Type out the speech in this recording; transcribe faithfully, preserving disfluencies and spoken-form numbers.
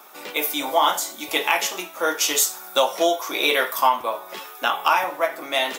If you want, you can actually purchase the whole creator combo. Now, I recommend